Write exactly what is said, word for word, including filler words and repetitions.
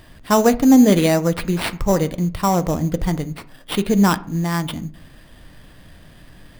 How Wickham and Lydia were to be supported in tolerable independence she could not imagine.